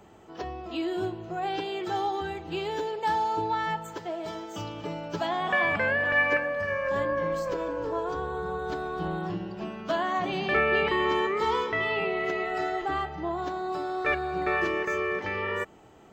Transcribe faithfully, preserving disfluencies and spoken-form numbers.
You pray, Lord, you know what's best, but I don't understand why. But if you could hear that once.